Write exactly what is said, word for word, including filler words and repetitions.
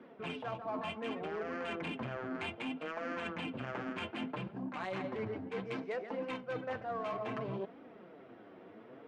chapa meu olho. I think it's getting the better of me.